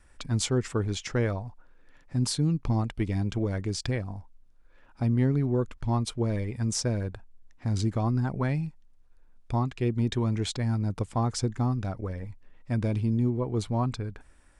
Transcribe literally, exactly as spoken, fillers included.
and search for his trail, and soon Pont began to wag his tail. I merely worked Pont's way and said, "Has he gone that way?" Pont gave me to understand that the fox had gone that way, and that he knew what was wanted.